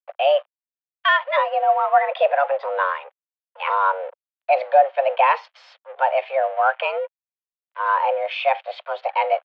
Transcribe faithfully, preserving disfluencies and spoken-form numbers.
eight? Uh, no, you know what? We're going to keep it open till nine. Yeah. Um, it's good for the guests, but if you're working, uh, and your shift is supposed to end at